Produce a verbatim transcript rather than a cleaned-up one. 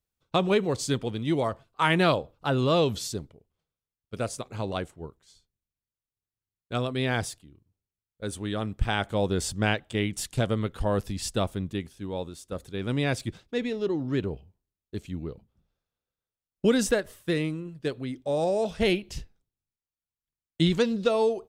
I'm way more simple than you are. I know. I love simple. But that's not how life works. Now, let me ask you, as we unpack all this Matt Gaetz, Kevin McCarthy stuff and dig through all this stuff today, let me ask you, maybe a little riddle, if you will. What is that thing that we all hate, even though